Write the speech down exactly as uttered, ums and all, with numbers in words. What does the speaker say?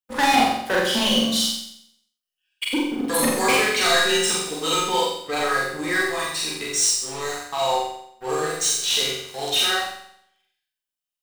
Plan for change. From corporate jargon to political rhetoric, we are going to explore how words shape culture